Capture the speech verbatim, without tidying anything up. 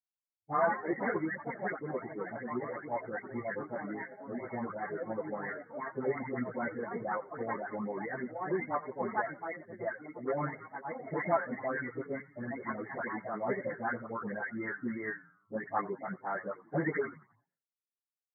Uh, it's kind of, it's quite similar to it. I think we have a talk that we have every time we release one of that, one of the players. So maybe doing the fact that it's out for that one more year. I mean, it's really tough to point out. One, pick up and start your system, and then, you know, try to be done right. If that doesn't work in the next year, two years, then it's probably time to pass up. I think it's